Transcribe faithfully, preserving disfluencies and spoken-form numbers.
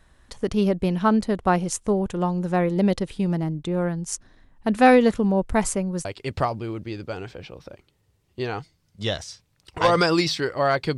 that he had been hunted by his thought along the very limit of human endurance, and very little more pressing was like it probably would be the beneficial thing, you know? Yes. Or I, I'm at least, re- or I could